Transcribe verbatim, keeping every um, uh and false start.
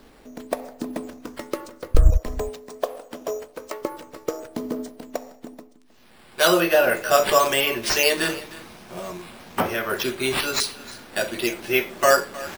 Now that we got our cuts all made and sanded, um, we have our two pieces. After we take the tape apart,